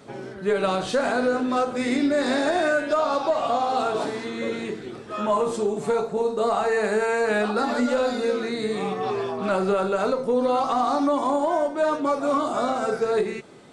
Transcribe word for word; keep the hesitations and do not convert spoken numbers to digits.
जेड़ा शहर मदीने दा बासी मौसूफ खुदाए लम यज़ली नज़ल अल कुरान बे मदह